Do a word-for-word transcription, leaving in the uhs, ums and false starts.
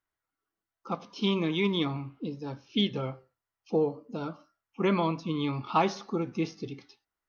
Captina Union is the feeder for the Fremont Union High School District.